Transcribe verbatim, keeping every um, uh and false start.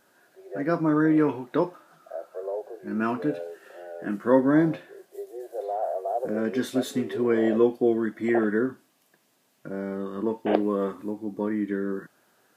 I got my radio hooked up and mounted and programmed. Uh, just listening to a local repeater there, uh, a local uh, local buddy there